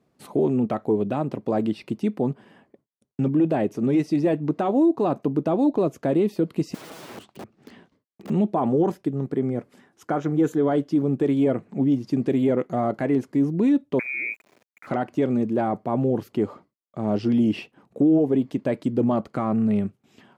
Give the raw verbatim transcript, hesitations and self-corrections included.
ну, такой вот, да, антропологический тип, он наблюдается. Но если взять бытовой уклад, то бытовой уклад скорее все-таки сибирский. Ну, по-морски, например. Скажем, если войти в интерьер, увидеть интерьер э, карельской избы, то характерные для поморских э, жилищ коврики такие домотканные,